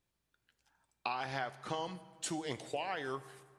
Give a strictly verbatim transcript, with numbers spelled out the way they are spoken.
I have come to inquire